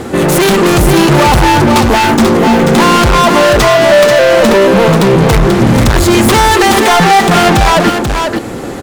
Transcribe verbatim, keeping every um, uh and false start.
See me see wahala. She said make I